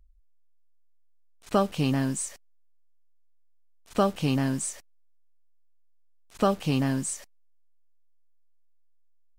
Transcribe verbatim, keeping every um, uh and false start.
Volcanoes. Volcanoes. Volcanoes.